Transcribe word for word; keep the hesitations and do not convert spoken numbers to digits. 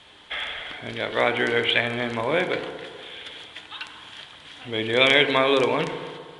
I got Roger there standing in my way, but no big deal. There's my little one.